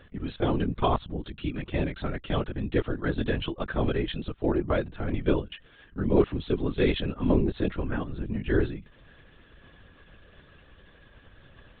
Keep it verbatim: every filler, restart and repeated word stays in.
It was found impossible to keep mechanics on account of indifferent residential accommodations afforded by the tiny village, remote from civilization among the central mountains of New Jersey.